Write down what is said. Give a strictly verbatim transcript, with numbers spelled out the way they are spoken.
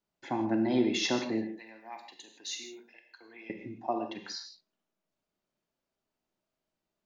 from the Navy shortly thereafter to pursue a career in politics.